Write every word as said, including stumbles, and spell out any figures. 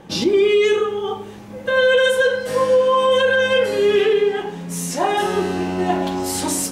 Giro delle